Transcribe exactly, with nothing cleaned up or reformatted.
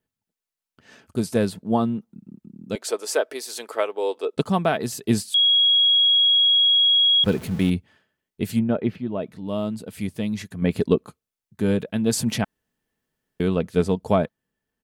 Because there's one, like, so the set piece is incredible. The the combat is is, but it can be, if you know, if you like learn a few things, you can make it look good. And there's some challenges, like there's all quite